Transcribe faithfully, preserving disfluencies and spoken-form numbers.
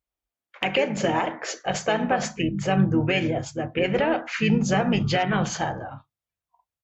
Aquests arcs estan bastits amb dovelles de pedra fins a mitjana alçada.